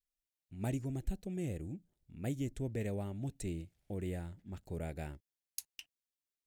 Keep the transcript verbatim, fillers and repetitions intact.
Marigũ matatũ meru maigĩtwo mbere wa mũtĩ ũrĩa makũraga.